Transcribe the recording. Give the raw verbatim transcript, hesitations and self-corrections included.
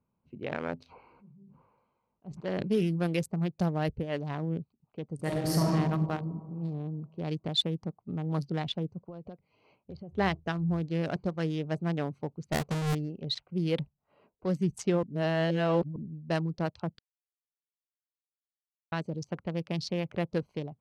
figyelmet. Azt, ö, végigböngésztem, hogy tavaly például kétezer-huszonháromban milyen kiállításaitok, megmozdulásaitok voltak, és azt láttam, hogy ö, a tavalyi év az nagyon fókuszált a női és queer pozíciókra bemutathat az erőszak tevékenységekre többféle